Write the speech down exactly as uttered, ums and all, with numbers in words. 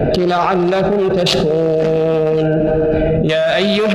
لعلكم تشكرون. يا أيها